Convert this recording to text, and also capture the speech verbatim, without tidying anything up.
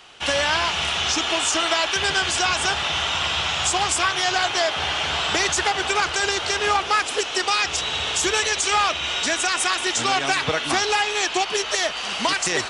Şut pozisyonu verdirmememiz lazım. Son saniyelerde Belçika bütün hatlarıyla yükleniyor. Maç bitti, maç. Süre geçiyor. Ceza sahası içinde orta. Fellaini top indi. Maç bitti.